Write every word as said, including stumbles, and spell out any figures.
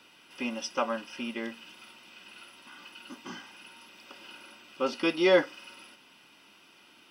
being a stubborn feeder. It was a good year.